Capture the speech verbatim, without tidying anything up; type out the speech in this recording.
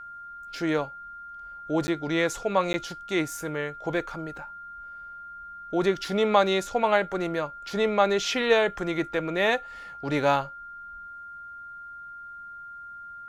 주여, 오직 우리의 소망이 주께 있음을 고백합니다. 오직 주님만이 소망할 뿐이며 주님만이 신뢰할 뿐이기 때문에 우리가